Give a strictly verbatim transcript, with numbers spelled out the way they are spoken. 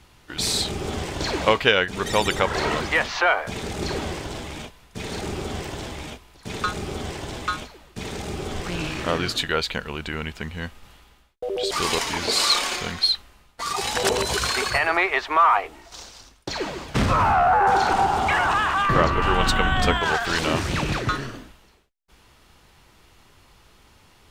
Okay, I repelled a couple. Yes, sir. Oh, these two guys can't really do anything here. Just build up these things. The enemy is mine. Crap, everyone's coming to tech level three now.